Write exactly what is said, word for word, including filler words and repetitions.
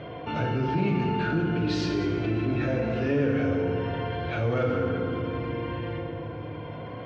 I believe it could be saved if we had their help. However,